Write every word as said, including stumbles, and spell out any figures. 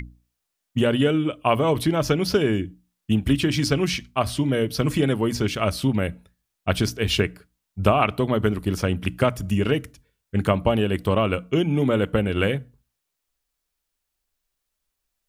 Iar el avea opțiunea să nu se implice și să nu-și asume, să nu fie nevoit să-și asume acest eșec. Dar, tocmai pentru că el s-a implicat direct în campania electorală în numele P N L,